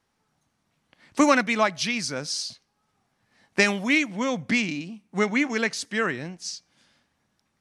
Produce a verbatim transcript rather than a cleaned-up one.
If we want to be like Jesus, then we will be, where we will experience